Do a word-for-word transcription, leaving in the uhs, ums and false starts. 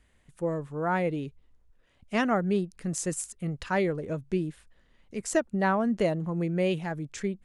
for a variety, and our meat consists entirely of beef, except now and then when we may have a treat